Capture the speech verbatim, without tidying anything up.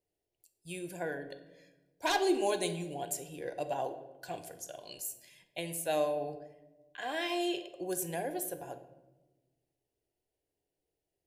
you've heard probably more than you want to hear about comfort zones. And so I was nervous about